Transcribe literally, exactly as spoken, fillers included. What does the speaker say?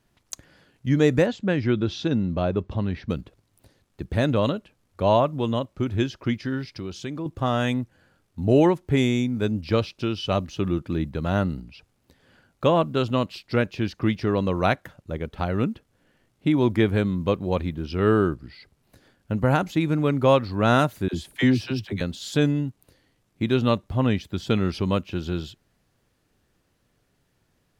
You may best measure the sin by the punishment. Depend on it, God will not put His creatures to a single pang more of pain than justice absolutely demands. God does not stretch His creature on the rack like a tyrant. He will give him but what he deserves. And perhaps even when God's wrath is fiercest against sin, He does not punish the sinner so much as his